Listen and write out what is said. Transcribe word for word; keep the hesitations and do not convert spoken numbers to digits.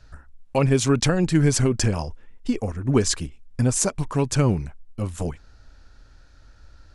On his return to his hotel, he ordered whiskey in a sepulchral tone of voice.